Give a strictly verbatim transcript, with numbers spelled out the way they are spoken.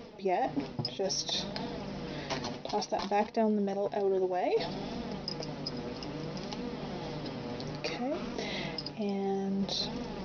yet. Just toss that back down the middle out of the way. Okay, and